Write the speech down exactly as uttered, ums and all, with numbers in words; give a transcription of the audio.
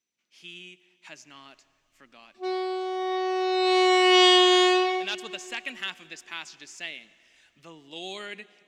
He has not forgotten. And that's what the second half of this passage is saying. The Lord